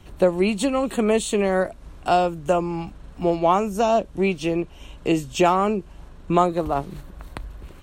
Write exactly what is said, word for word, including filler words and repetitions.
The regional commissioner of the Mwanza region is John Mangala.